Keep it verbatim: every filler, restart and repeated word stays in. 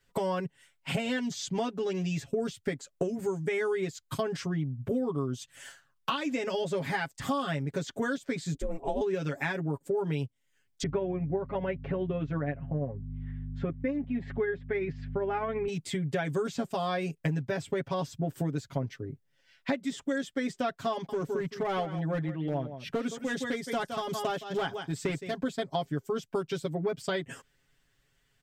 on hand smuggling these horse picks over various country borders, I then also have time, because Squarespace is doing all the other ad work for me, to go and work on my Killdozer at home. So thank you, Squarespace, for allowing me to diversify in the best way possible for this country. Head to squarespace dot com for a free trial when you're ready to launch. Go to squarespace dot com slash left to save ten percent off your first purchase of a website